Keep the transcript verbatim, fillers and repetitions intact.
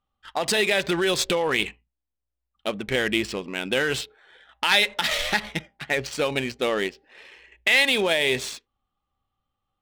I'll tell you guys the real story of the Paradisals, man. There's, I, I have so many stories. Anyways,